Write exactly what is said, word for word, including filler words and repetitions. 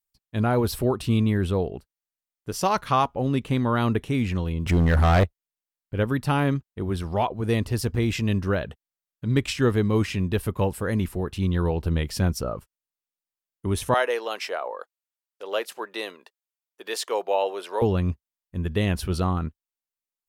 and I was fourteen years old. The sock hop only came around occasionally in junior high, but every time it was wrought with anticipation and dread, a mixture of emotion difficult for any fourteen-year-old to make sense of. It was Friday lunch hour. The lights were dimmed, the disco ball was rolling, and the dance was on.